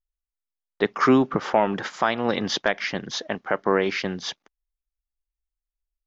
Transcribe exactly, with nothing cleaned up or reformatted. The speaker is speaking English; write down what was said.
The crew performed final inspections and preparations.